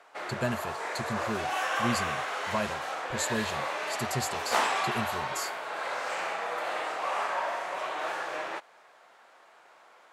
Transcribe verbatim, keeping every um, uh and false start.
To benefit, to conclude, reasoning, vital, persuasion, statistics, to influence.